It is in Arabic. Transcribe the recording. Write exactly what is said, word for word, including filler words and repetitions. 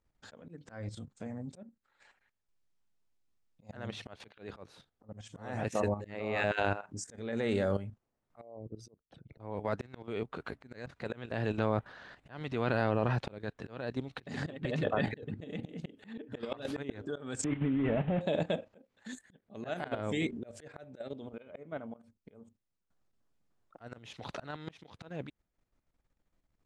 الخامة اللي انت عايزه، فاهم انت انا يعني. مش مع الفكره دي خالص. انا مش انا معاها بحس ان طبعا، اللي هي هو استغلالية اوي. اه بالظبط. اللي هو وبعدين وب- وك- ك- كده في كلام الاهل اللي هو يا عم دي ورقه ولا راحت ولا جت، الورقه دي ممكن تخرب بيتي بعد كده. الورقة دي ممكن حرفيا. تبقى ماسكني بيها. والله انا لو لا في لو في حد اخده من غير قايمة انا موافق، يلا. انا مش مقتنع، انا مش مقتنع بيه.